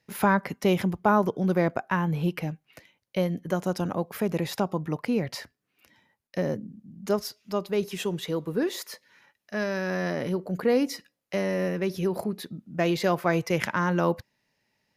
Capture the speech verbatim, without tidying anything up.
vaak tegen bepaalde onderwerpen aanhikken en dat dat dan ook verdere stappen blokkeert. Uh, dat, dat weet je soms heel bewust, uh, heel concreet. Uh, weet je heel goed bij jezelf waar je tegenaan loopt.